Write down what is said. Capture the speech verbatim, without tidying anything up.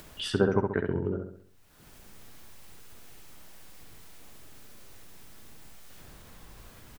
İkisi de çok kötü oluyor.